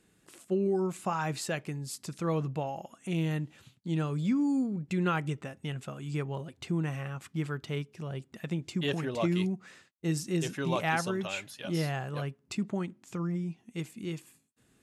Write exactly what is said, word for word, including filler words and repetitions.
four, five seconds to throw the ball. And, you know, you do not get that in the N F L. You get, well, like two and a half, give or take. Like, I think two point two is, is if you're the lucky average. Sometimes, yes. Yeah, yep. Like two point three if, if